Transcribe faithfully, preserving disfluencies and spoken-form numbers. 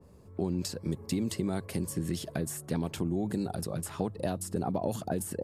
Und mit dem Thema kennt sie sich als Dermatologin, also als Hautärztin, aber auch als